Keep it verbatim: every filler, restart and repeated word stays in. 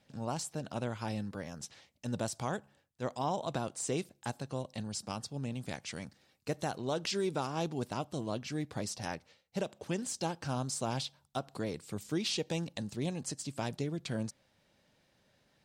less than other high-end brands. And the best part? They're all about safe, ethical, and responsible manufacturing. Get that luxury vibe without the luxury price tag. Hit up quince.com slash upgrade for free shipping and three sixty-five day returns.